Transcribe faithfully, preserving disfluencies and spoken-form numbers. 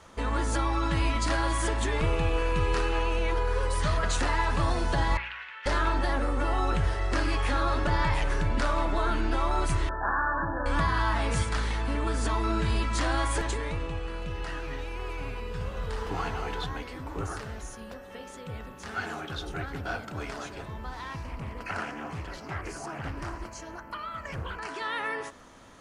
It was only just a dream. So I traveled back down that road. Will you come back? No one knows. Lies. It was only just a dream. Oh, I know he doesn't make you quiver. I know he doesn't break your back the way you like it. And I know he doesn't make it away.